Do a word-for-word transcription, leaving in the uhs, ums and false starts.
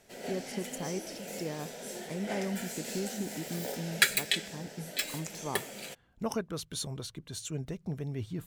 der zur Zeit der Einweihung dieser Kirche eben im Vatikan im Amt war. Noch etwas Besonderes gibt es zu entdecken, wenn wir hier